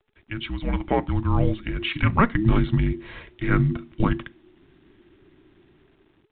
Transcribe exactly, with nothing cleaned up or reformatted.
and she was one of the popular girls, and she didn't recognize me, and, like,